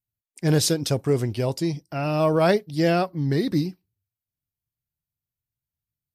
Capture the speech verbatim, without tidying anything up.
Innocent until proven guilty. All right. Yeah, maybe.